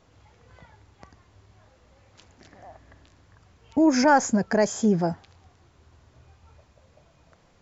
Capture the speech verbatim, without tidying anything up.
ужасно красиво